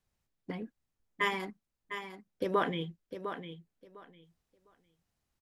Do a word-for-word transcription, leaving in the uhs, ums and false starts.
Đấy. À, à, cái bọn này, cái bọn này, cái bọn này, cái bọn này.